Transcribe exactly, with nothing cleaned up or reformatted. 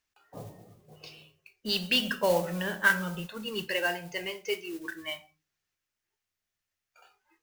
I bighorn hanno abitudini prevalentemente diurne.